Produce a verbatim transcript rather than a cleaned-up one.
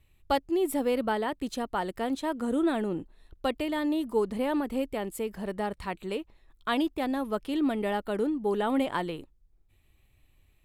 पत्नी झवेरबाला तिच्या पालकांच्या घरून आणून पटेलांनी गोधऱ्यामध्ये त्यांचे घरदार थाटले आणि त्यांना वकील मंडळाकडून बोलावणे आले.